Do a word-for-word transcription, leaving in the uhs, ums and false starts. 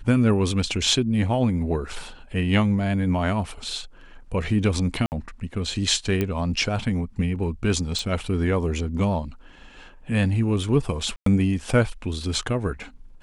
Then there was Mister Sidney Hollingworth, a young man in my office, but he doesn't count because he stayed on chatting with me about business after the others had gone, and he was with us when the theft was discovered.